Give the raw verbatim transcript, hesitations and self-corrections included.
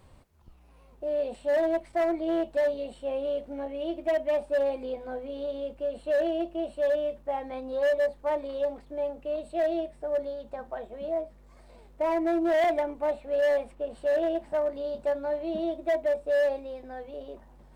Ще як століття, ще як новік, де веселі новіки, ще як, ще як поменялись по-лінксменки, ще як століття по-шведськи, поменялим по-шведськи, ще як століття новік, де веселі новік.